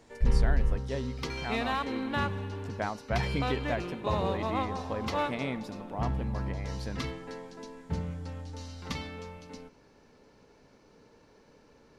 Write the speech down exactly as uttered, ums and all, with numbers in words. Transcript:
concern. It's like, yeah, you can count on K D to bounce back and get back to bubble A D and play more games, and LeBron play more games, and